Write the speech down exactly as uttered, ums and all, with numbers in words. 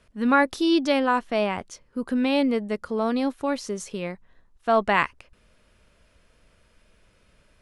The Marquis de Lafayette, who commanded the colonial forces here, fell back.